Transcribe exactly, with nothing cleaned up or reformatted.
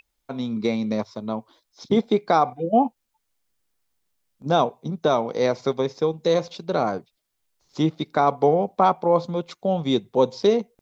ninguém nessa, não. Se ficar bom, não. Então, essa vai ser um test drive. Se ficar bom, para a próxima eu te convido. Pode ser?